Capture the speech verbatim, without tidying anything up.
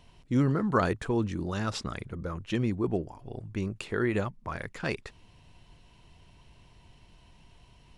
You remember I told you last night about Jimmy Wibblewobble being carried up by a kite.